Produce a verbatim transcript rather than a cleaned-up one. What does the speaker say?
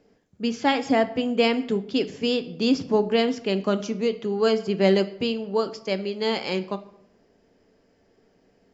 besides helping them to keep fit, these programmes can contribute towards developing work stamina and